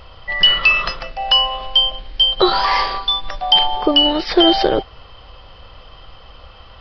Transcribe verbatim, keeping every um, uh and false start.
僕もそろそろ